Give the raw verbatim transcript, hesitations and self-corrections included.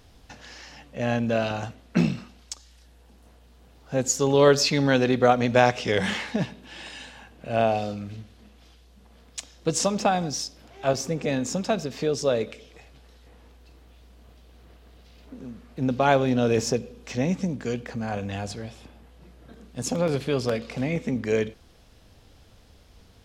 And uh, it's the Lord's humor that he brought me back here. um, but sometimes, I was thinking, sometimes it feels like, in the Bible, you know, they said, can anything good come out of Nazareth? And sometimes it feels like, can anything good